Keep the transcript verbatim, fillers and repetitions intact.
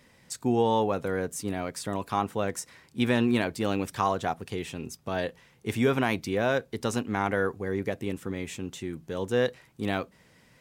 school, whether it's, you know, external conflicts, even, you know, dealing with college applications. But if you have an idea, it doesn't matter where you get the information to build it. You know,